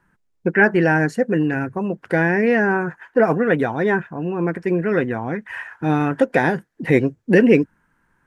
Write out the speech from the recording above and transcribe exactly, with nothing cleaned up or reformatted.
Thực ra thì là sếp mình à, có một cái à, tức là ông rất là giỏi nha, ông marketing rất là giỏi. Ờ, tất cả hiện đến hiện